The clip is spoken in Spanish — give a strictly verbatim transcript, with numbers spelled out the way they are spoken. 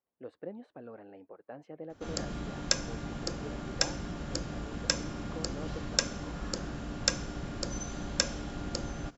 Los premios valoran la importancia de la tolerancia, multiculturalidad y el desarrollo físico no tecnológico.